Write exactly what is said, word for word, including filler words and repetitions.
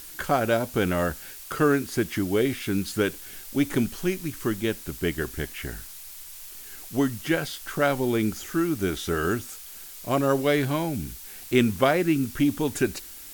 caught up in our current situations that we completely forget the bigger picture. We're just traveling through this earth on our way home, inviting people to t-